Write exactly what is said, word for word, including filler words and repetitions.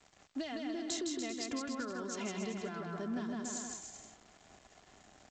Then the two next-door girls handed round the nuts.